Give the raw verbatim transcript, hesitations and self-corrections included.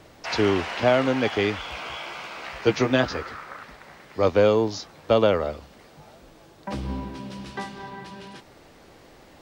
to Karen and Nikki, the dramatic Ravel's Bolero.